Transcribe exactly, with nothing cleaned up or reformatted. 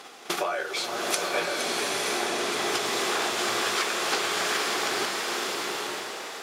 fires.